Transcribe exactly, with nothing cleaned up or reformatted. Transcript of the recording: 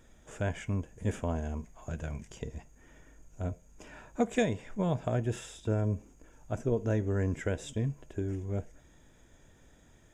fashioned. If I am, I don't care. Uh, okay, well, I just um, I thought they were interesting to uh,